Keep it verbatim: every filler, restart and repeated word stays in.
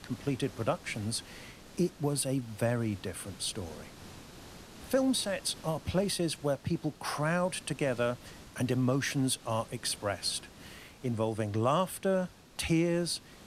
completed productions, it was a very different story. Film sets are places where people crowd together and emotions are expressed, involving laughter, tears,